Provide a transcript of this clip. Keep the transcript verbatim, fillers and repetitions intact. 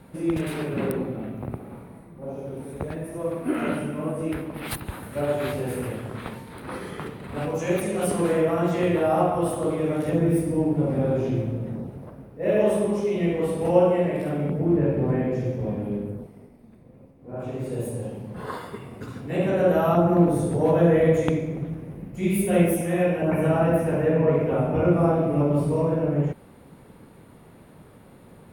Ваше Пресвященство, sinoci, braći i sestre. Na početcima svoje evanđelja apostol i evanđelist Luka kaže: Evo sluškinje Gospodnje, neka mi bude po reči Tvojoj. Braći i sestre, nekada davno uz ove reči čista i smerna nazaretska devojka, prva i blagoslovena među